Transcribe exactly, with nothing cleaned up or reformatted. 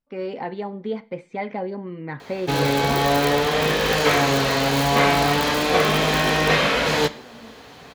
que había un día especial, que había una feria, ¿no?